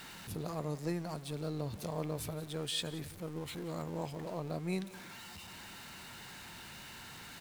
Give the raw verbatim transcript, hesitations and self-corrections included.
في الأراضين عجل الله تعالى فرجه الشريف بالروح وأرواح العالمين.